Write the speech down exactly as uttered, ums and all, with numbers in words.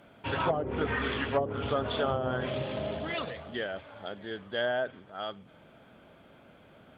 The Clock Sisters, You Brought the Sunshine. Really? Yeah, I did that. I